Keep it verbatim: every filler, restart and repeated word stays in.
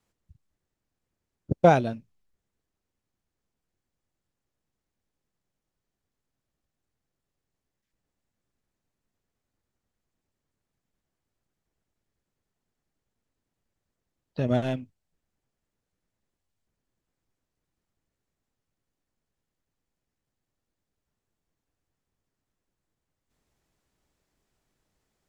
فعلا. تمام.